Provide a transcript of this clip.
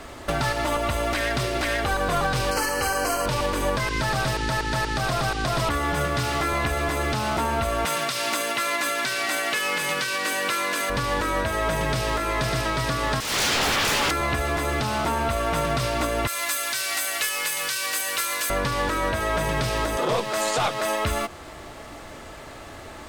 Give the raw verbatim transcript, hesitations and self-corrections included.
Rucksack.